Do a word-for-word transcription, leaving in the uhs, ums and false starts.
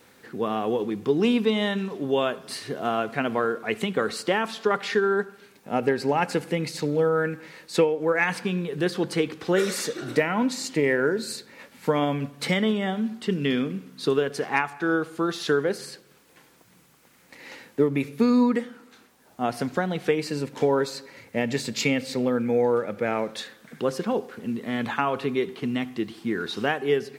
uh, what we believe in, what uh, kind of our, I think, our staff structure. Uh, there's lots of things to learn. So we're asking, this will take place downstairs from ten a.m. to noon. So that's after first service. There will be food, uh, some friendly faces, of course, and just a chance to learn more about Blessed Hope and, and how to get connected here. So that is